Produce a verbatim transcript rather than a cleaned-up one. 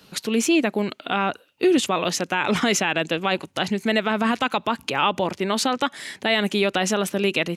tuli siitä, kun äh, Yhdysvalloissa tämä lainsäädäntö vaikuttaisi nyt menee vähän, vähän takapakkia abortin osalta, tai ainakin jotain sellaista liikehdintää